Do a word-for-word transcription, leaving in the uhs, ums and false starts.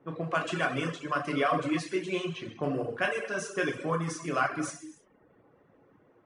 no compartilhamento de material de expediente, como canetas, telefones e lápis